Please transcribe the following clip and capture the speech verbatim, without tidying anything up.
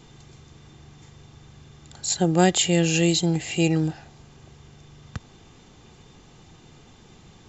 собачья жизнь фильм